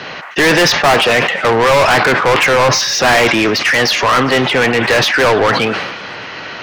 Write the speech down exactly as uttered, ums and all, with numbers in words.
Through this project, a rural agricultural society was transformed into an industrial working